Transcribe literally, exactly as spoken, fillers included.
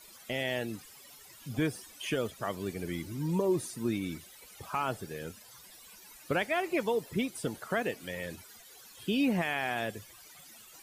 And this show's probably going to be mostly positive. But I got to give old Pete some credit, man. He had